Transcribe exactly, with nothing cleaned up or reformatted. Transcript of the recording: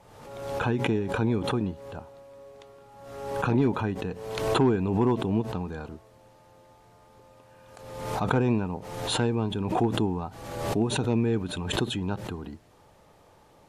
会計へ鍵を取りに行った。鍵を借りて塔へ登ろうと思ったのである。赤レンガの裁判所の高塔は大阪名物の一つになっており、